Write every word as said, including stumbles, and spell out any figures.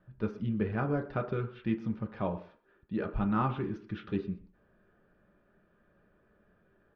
das ihn beherbergt hatte, steht zum Verkauf. Die Apanage ist gestrichen.